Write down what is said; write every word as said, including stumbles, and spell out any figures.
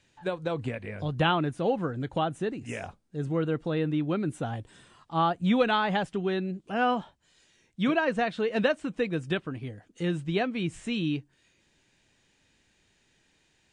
They'll, they'll get in. Oh, down. It's over in the Quad Cities. Yeah. Is where they're playing the women's side. Uh, U N I has to win. Well, U N I is actually, and that's the thing that's different here, is the M V C,